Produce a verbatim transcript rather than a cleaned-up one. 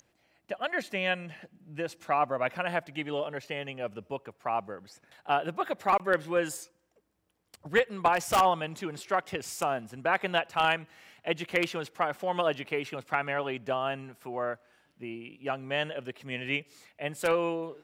To understand this proverb, I kind of have to give you a little understanding of the book of Proverbs. Uh, the book of Proverbs was written by Solomon to instruct his sons. And back in that time, education was formal education was primarily done for the young men of the community. And so